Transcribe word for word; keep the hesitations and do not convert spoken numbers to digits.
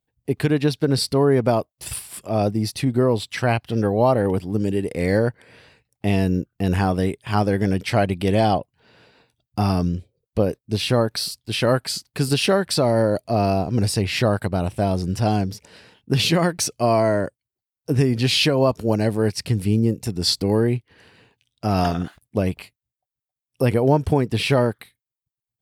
It could have just been a story about uh, these two girls trapped underwater with limited air, and and how they how they're going to try to get out. Um, but the sharks, the sharks, because the sharks are, uh, I'm going to say shark about a thousand times. The sharks are, they just show up whenever it's convenient to the story. Um, uh. like, like at one point the shark